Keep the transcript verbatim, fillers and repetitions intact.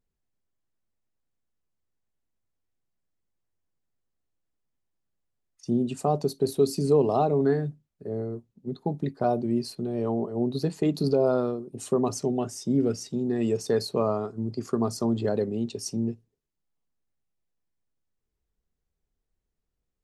Sim, de fato, as pessoas se isolaram, né? É muito complicado isso, né? É um, é um dos efeitos da informação massiva, assim, né? E acesso a muita informação diariamente, assim, né?